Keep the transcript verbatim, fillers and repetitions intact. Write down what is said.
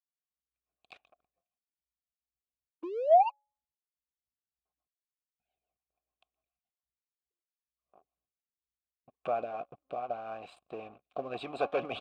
para, para este, como decimos acá en México,